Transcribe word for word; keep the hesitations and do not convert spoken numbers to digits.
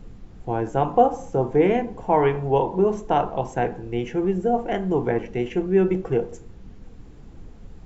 For example, survey and coring work will start outside the nature reserve and no vegetation will be cleared.